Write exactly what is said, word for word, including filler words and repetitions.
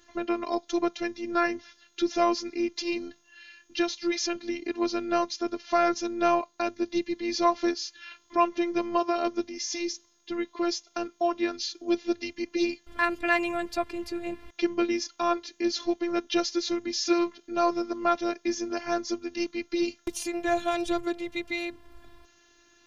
on October twenty-ninth, two thousand eighteen. Just recently, it was announced that the files are now at the D P P's office, prompting the mother of the deceased to request an audience with the D P P. I'm planning on talking to him. Kimberly's aunt is hoping that justice will be served now that the matter is in the hands of the D P P. It's in the hands of the D P P.